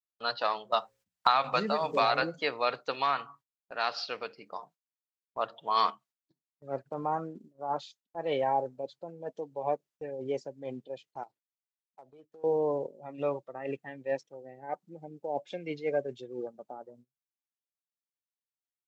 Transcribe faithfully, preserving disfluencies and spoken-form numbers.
करना चाहूंगा। आप जी बताओ बिल्कुल भारत आइए। के वर्तमान राष्ट्रपति कौन? वर्तमान। वर्तमान राष्ट्र अरे यार बचपन में तो बहुत ये सब में इंटरेस्ट था। अभी तो हम लोग पढ़ाई-लिखाई में व्यस्त हो गए हैं। आप हमको ऑप्शन दीजिएगा तो ज़रूर हम बता देंगे।